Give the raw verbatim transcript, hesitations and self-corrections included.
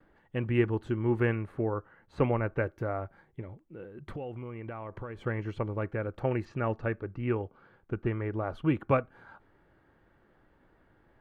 and be able to move in for someone at that, uh, you know, twelve million dollars price range or something like that, a Tony Snell type of deal that they made last week. But